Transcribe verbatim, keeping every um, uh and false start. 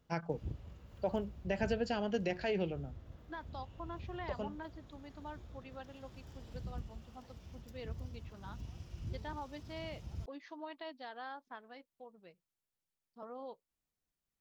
থাকো, তখন দেখা যাবে যে আমাদের দেখাই হলো না। না তখন আসলে তখন এমন না যে তুমি তোমার পরিবারের লোকই খুঁজবে, তোমার বন্ধু বান্ধব খুঁজবে, এরকম কিছু না। যেটা হবে যে ওই সময়টায় যারা সার্ভাইভ করবে, ধরো